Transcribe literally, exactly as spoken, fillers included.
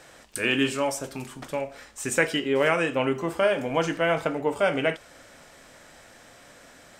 Et les gens, ça tombe tout le temps. C'est ça qui est... Et regardez, dans le coffret, bon, moi j'ai pas eu un très bon coffret, mais là...